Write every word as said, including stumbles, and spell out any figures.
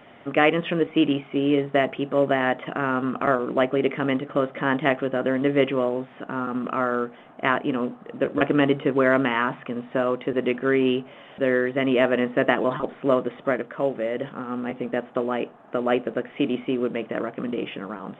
guidance from the C D C is that people that um, are likely to come into close contact with other individuals um, are, at, you know, recommended to wear a mask. And so, to the degree there's any evidence that that will help slow the spread of COVID, um, I think that's the light, the light that the C D C would make that recommendation around.